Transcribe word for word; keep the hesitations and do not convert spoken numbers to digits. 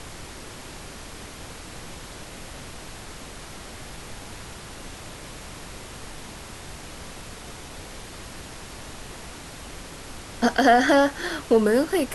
我们会